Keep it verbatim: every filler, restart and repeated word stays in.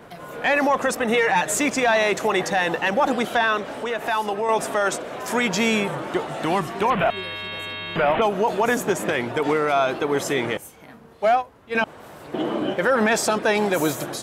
Andrew Moore Crispin here at C T I A twenty ten, and what have we found? We have found the world's first three G do door doorbell. So what, what is this thing that we're uh, that we're seeing here? Well, you know, have you ever missed something that was